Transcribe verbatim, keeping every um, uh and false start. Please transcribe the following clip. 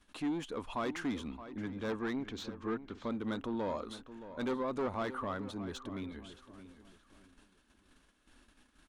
accused of high treason in endeavoring to subvert the fundamental laws, and of other high crimes and misdemeanors.